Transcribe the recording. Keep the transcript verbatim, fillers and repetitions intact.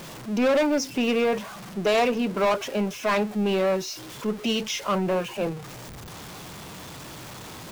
During his period there he brought in Frank Mears to teach under him.